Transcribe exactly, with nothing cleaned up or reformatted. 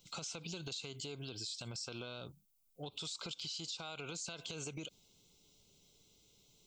kasabilir de şey diyebiliriz işte mesela otuz kırk kişiyi çağırırız. Herkes de bir